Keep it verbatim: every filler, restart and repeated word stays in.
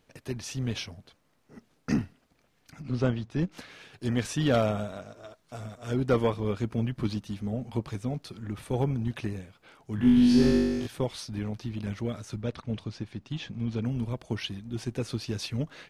est-elle si méchante? Nos invités, et merci à, à, à eux d'avoir répondu positivement, représentent le Forum nucléaire. Au lieu d'user les forces des gentils villageois à se battre contre ces fétiches, nous allons nous rapprocher de cette association